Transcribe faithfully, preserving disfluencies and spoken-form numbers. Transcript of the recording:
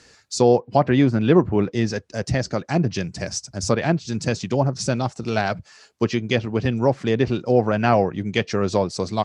So what they're using in Liverpool is a, a test called antigen test. And so the antigen test, you don't have to send off to the lab, but you can get it within roughly a little over an hour. You can get your results. So it's